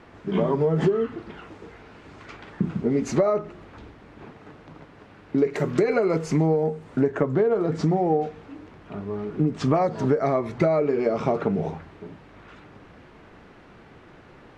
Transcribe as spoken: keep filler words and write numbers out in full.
דיברנו על זה. במצוות לקבל על עצמו, לקבל על עצמו מצוות ואהבת לרעך כמוך.